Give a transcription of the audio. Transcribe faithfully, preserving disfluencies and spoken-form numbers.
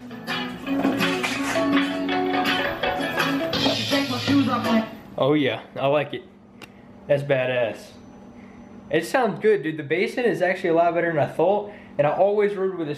Take my shoes off, man. Oh yeah, I like it. That's badass. It sounds good, dude. The basin is actually a lot better than I thought. And I always rode with a